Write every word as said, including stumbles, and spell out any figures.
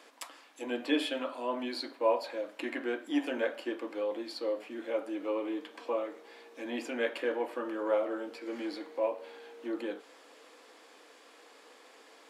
In addition, all music vaults have gigabit Ethernet capability, so if you have the ability to plug an Ethernet cable from your router into the music vault, you'll get